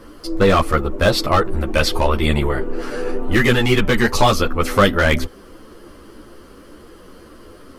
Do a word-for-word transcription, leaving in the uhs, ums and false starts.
They offer the best art and the best quality anywhere. You're gonna need a bigger closet with Fright Rags.